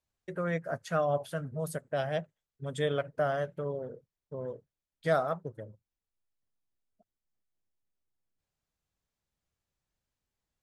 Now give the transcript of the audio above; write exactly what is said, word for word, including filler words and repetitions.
ये तो एक अच्छा ऑप्शन हो सकता है, मुझे लगता है। तो तो क्या आपको क्या?